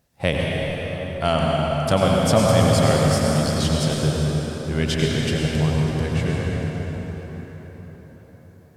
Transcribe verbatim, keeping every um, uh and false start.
Hey, um, someone, some famous artist and musician said that the rich get richer and the poor get